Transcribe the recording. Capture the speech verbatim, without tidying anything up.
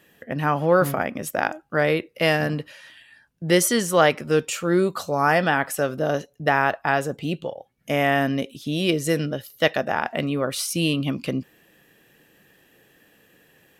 And how horrifying mm. is that, right? And this is like the true climax of the that as a people. And he is in the thick of that. And you are seeing him continue.